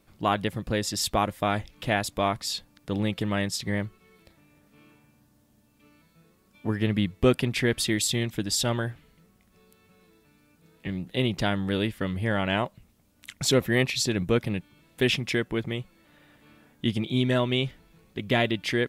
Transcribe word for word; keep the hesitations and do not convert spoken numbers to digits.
A lot of different places, Spotify, CastBox, the link in my Instagram. We're going to be booking trips here soon for the summer. And anytime, really, from here on out. So if you're interested in booking a fishing trip with me, you can email me, the guided trip